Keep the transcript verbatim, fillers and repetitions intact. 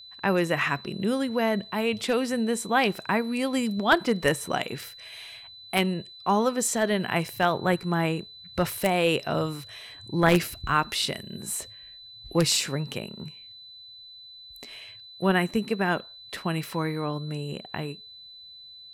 I was a happy newlywed. I had chosen this life. I really wanted this life. And all of a sudden, I felt like my buffet of life options was shrinking. When I think about twenty-four-year-old me, I